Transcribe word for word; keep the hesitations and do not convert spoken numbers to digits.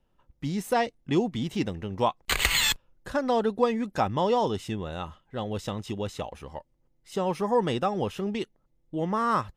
鼻塞、流鼻涕等症状。看到这关于感冒药的新闻啊，让我想起我小时候。小时候每当我生病，我妈